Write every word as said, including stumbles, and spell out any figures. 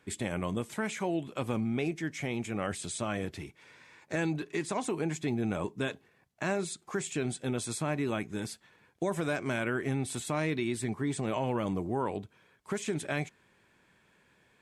We stand on the threshold of a major change in our society. And it's also interesting to note that as Christians in a society like this, or for that matter, in societies increasingly all around the world, Christians actually